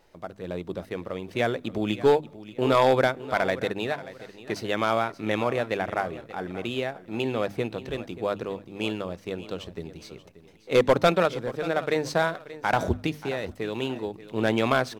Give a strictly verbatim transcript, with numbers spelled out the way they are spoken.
parte de la Diputación Provincial, y publicó una obra para la eternidad que se llamaba Memorias de la Radio, Almería, mil novecientos treinta y cuatro a mil novecientos setenta y siete. Eh, por tanto, la Asociación de la Prensa hará justicia este domingo, un año más,